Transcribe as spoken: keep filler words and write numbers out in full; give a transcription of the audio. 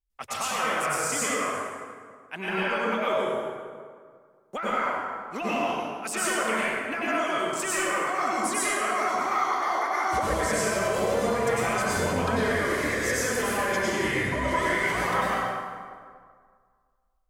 A tyrant zero. And now no. Wow. Long. A zero again. Now no. Zero. Oh, zero. Poison.